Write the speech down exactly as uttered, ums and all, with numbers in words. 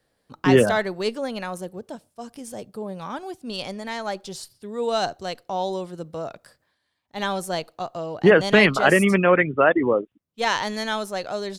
I yeah. started wiggling and I was like, what the fuck is like going on with me? And then I like just threw up like all over the book. And I was like, uh-oh. And yeah, then same. I, just, I didn't even know what anxiety was. Yeah. And then I was like, oh, there's